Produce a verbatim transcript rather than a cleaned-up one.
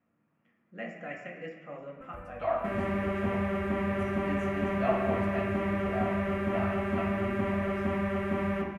Let's dissect this problem part by part. It's, it's L four is ten to the power nine.